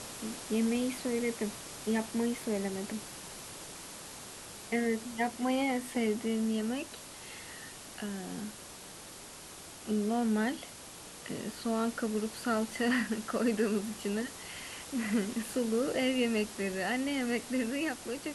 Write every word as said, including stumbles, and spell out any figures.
Yemeği söyledim. Yapmayı söylemedim. Evet, yapmayı en sevdiğim yemek eee, normal eee, soğan kavurup salça koyduğumuz içine sulu ev yemekleri, anne yemeklerini yapmayı çok